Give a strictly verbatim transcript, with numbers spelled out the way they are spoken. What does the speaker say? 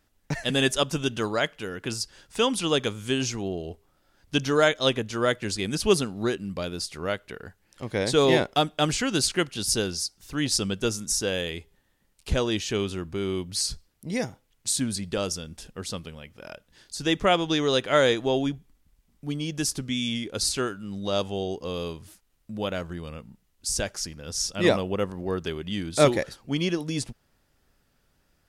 and then it's up to the director, because films are like a visual, the direct like a director's game. This wasn't written by this director. Okay. So yeah. I'm I'm sure the script just says threesome. It doesn't say Kelly shows her boobs. Yeah. Susie doesn't, or something like that. So they probably were like, all right, well, we we need this to be a certain level of whatever you want to, sexiness. I don't yeah. know, whatever word they would use. So okay. we need at least